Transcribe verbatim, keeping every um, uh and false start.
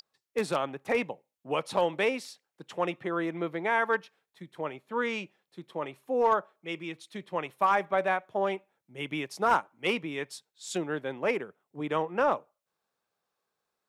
is on the table. What's home base? The twenty period moving average, two twenty-three, two twenty-four. Maybe it's two twenty-five by that point. Maybe it's not. Maybe it's sooner than later. We don't know.